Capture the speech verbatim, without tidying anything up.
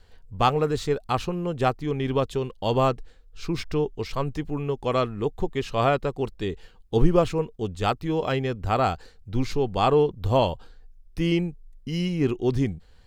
বাংলাদেশের আসন্ন জাতীয় নির্বাচন অবাধ, সুষ্ঠু ও শান্তিপূর্ণ করার লক্ষ্যকে সহায়তা করতে অভিবাসন ও জাতীয় আইনের ধারা দুশো বারো ধ তিন ঈ এর অধীন